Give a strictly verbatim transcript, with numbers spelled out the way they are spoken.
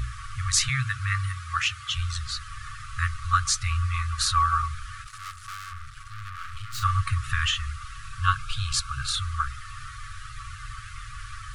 It was here that men had worshipped Jesus, that blood-stained man of sorrow. His own confession, not peace but a sword.